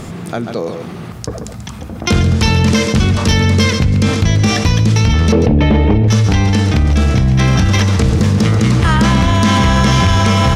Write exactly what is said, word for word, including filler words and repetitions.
Alto.